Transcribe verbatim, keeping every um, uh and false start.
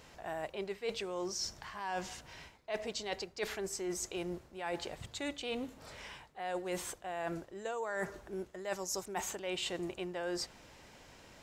uh, individuals have epigenetic differences in the I G F two gene, uh, with um, lower levels of methylation in those